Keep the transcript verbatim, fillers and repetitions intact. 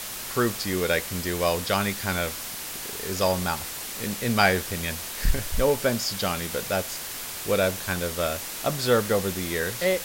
prove to you what I can do, while Johnny kind of is all mouth, in, in my opinion. No offense to Johnny, but that's what I've kind of uh, observed over the years. It,